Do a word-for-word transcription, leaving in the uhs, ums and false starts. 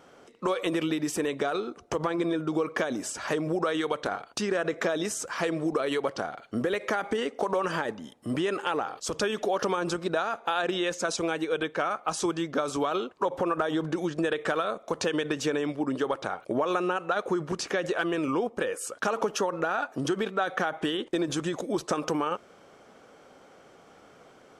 ɗo e nder leydi Sénégal to bangue nel dugol kalis hay mbuuɗo a yoɓata tirade kalis hay mbuuɗo a yoɓata beele kape ko ɗon haadi mbiyen ala so tawi ko oto ma joguiɗa a ari e station ngaji E D K a soodi gasoil ɗo ponnoɗa yobde ujunere kala ko temedde jeenayi mbuuɗu joɓata walla natɗa koye boutikaji amen low press kala ko coɗɗa joɓirɗa kape ene jogui ko ustantuma